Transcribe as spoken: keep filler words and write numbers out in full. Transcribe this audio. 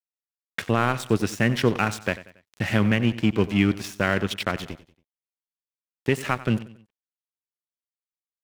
Class was a central aspect to how many people viewed the Stardust tragedy. This happened